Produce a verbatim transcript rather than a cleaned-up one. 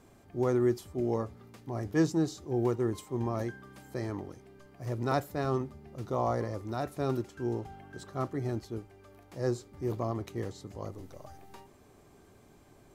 whether it's for my business or whether it's for my family. I have not found a guide, I have not found a tool as comprehensive as the Obamacare Survival Guide.